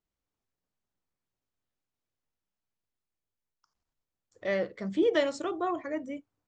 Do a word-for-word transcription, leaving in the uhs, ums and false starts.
آه، كان في ديناصورات بقى والحاجات دي.